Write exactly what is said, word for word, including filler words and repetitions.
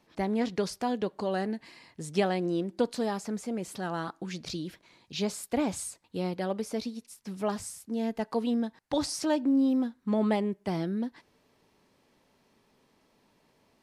téměř dostal do kolen sdělením to, co já jsem si myslela už dřív, že stres je, dalo by se říct, vlastně takovým posledním momentem,